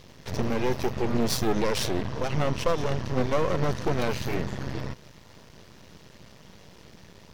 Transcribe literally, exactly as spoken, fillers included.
احتمالات يقول نوصل لعشرين، واحنا ان شاء الله نتمنى انها تكون عشرين.